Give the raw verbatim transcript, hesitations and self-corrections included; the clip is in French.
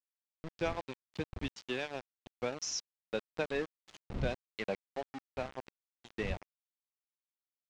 moutarde canepetière qui passe, la Thalès sultane et la grande moutarde hilaire.